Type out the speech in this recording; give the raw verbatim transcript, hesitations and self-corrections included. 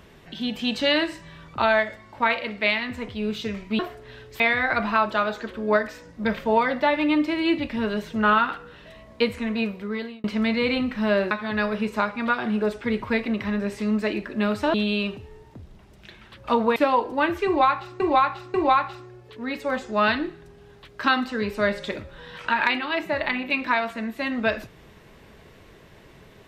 he teaches are quite advanced. Like, you should be aware of how JavaScript works before diving into these, because if not, it's going to be really intimidating because you're not going to know what he's talking about, and he goes pretty quick and he kind of assumes that you know something. He aware. So once you watch, you watch, you watch resource one, come to resource two. I, I know I said anything Kyle Simpson, but